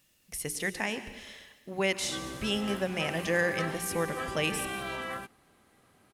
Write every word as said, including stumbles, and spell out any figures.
sister type, which being the manager in this sort of place